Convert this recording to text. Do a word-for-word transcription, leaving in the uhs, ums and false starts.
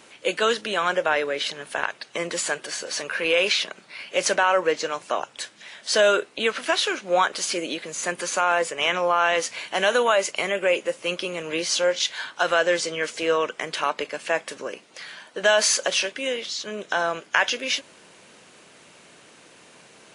It goes beyond evaluation, in fact, into synthesis and creation. It's about original thought. So your professors want to see that you can synthesize and analyze and otherwise integrate the thinking and research of others in your field and topic effectively. Thus, attribution, um, attribution